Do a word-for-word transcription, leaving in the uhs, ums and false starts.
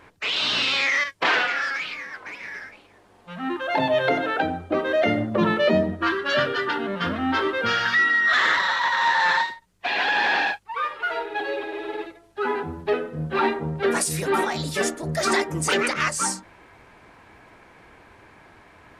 Was für gräuliche Spukgestalten sind das?